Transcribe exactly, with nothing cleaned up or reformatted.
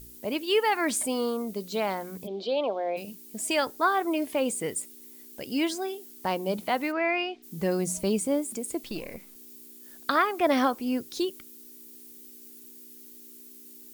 But if you've ever seen the gym in January, you'll see a lot of new faces. But usually, by mid-February, those faces disappear. I'm gonna help you keep